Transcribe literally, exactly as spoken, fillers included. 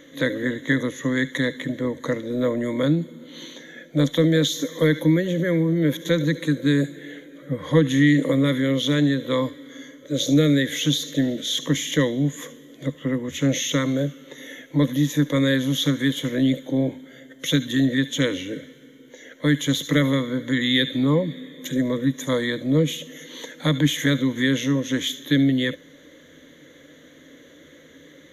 tak wielkiego człowieka, jakim był kardynał Newman. Natomiast o ekumenizmie mówimy wtedy, kiedy chodzi o nawiązanie do znanej wszystkim z kościołów, do których uczęszczamy, modlitwy Pana Jezusa w wieczorniku w przeddzień wieczerzy. Ojcze, sprawa, by byli jedno, czyli modlitwa o jedność, aby świat uwierzył, żeś Ty mnie